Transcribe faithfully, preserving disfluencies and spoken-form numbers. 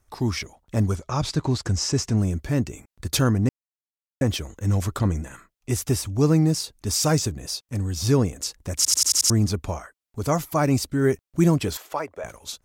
crucial. And with obstacles consistently impending, determination essential in overcoming them. It's this willingness, decisiveness, and resilience that sets Marines apart. With our fighting spirit, we don't just fight battles,